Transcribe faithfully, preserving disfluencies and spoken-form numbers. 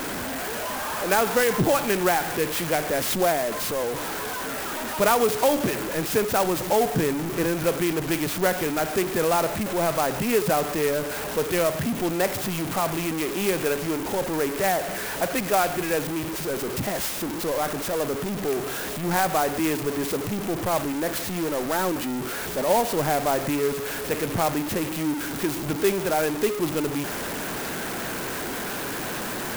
And that was very important in rap, that you got that swag, so. But I was open, and since I was open, it ended up being the biggest record. And I think that a lot of people have ideas out there, but there are people next to you, probably in your ear, that if you incorporate that, I think God did it as me as a test, so, so I can tell other people, you have ideas, but there's some people probably next to you and around you that also have ideas that could probably take you, because the things that I didn't think was going to be